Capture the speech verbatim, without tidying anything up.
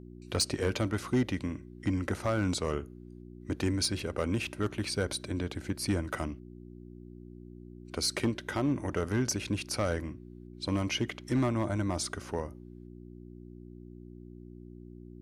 das die Eltern befriedigen, ihnen gefallen soll, mit dem es sich aber nicht wirklich selbst identifizieren kann. Das Kind kann oder will sich nicht zeigen, sondern schickt immer nur eine Maske vor.